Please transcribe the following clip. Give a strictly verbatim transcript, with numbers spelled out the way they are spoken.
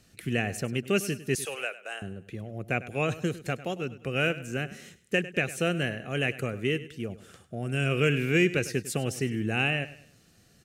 Mais toi, c'était sur le banc, là, puis on t'apporte une preuve disant telle personne a la COVID, puis on, on a un relevé parce que de son cellulaire.